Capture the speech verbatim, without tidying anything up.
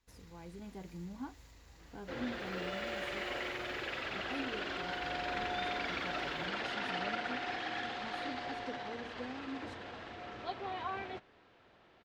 وعايزين يترجموها، فبقوم مطلعينها المفروض افتح عارف ده مش